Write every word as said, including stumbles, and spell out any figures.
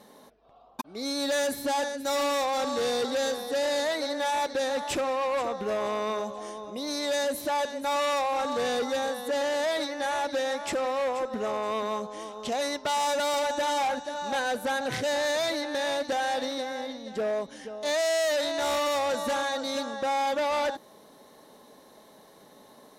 میرسد ناله زینب کبرا، میرسد ناله زینب کبرا، کی برادر مزن خیمه در اینجا، ای نازنین برادر.